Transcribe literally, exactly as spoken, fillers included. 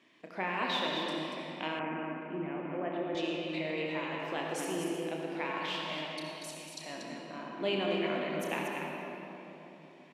a crash, and um, you know, allegedly Perry had fled the scene of the crash and, and uh, laid on the ground in his backpack.